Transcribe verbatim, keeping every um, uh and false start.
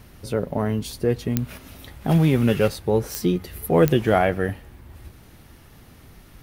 These are orange stitching, and we have an adjustable seat for the driver.